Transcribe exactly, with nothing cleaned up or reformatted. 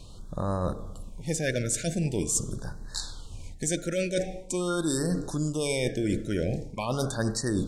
어, 회사에 가면 사훈도 있습니다. 그래서 그런 것들이 군대에도 있고요. 많은 단체에